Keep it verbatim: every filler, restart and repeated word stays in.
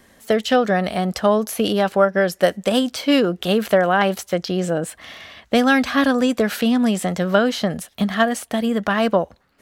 their children and told C E F workers that they too gave their lives to Jesus. They learned how to lead their families in devotions and how to study the Bible.